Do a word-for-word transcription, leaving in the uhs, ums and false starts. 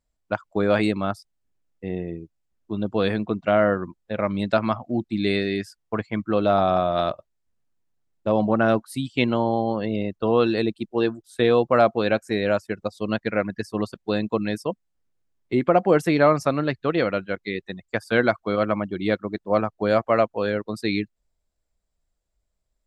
las cuevas y demás, eh, donde podés encontrar herramientas más útiles, por ejemplo, la, la bombona de oxígeno, eh, todo el, el equipo de buceo para poder acceder a ciertas zonas que realmente solo se pueden con eso. Y para poder seguir avanzando en la historia, ¿verdad? Ya que tenés que hacer las cuevas, la mayoría, creo que todas las cuevas para poder conseguir